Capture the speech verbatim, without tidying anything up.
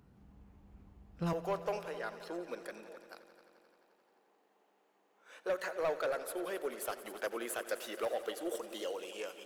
เราก็ต้องพยายามสู้เหมือนกันหมดนะเราเรากำลังสู้ให้บริษัทอยู่แต่บริษัทจะถีบเราออกไปสู้คนเดียวอะไรเงี้ย